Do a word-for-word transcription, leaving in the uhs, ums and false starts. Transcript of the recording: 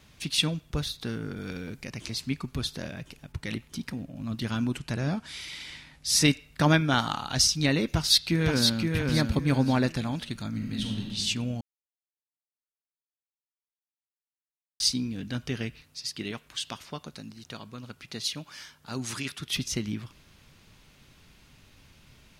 fiction post-cataclysmique ou post-apocalyptique, on en dira un mot tout à l'heure. C'est quand même à, à signaler parce que, parce que euh, publie un premier roman à La Talente, qui est quand même une maison d'édition signe d'intérêt. C'est ce qui d'ailleurs pousse parfois, quand un éditeur a bonne réputation, à ouvrir tout de suite ses livres.